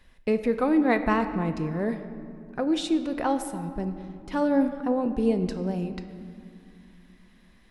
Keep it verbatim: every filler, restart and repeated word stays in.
If you're going right back, my dear, I wish you'd look Elsa up and tell her I won't be until late.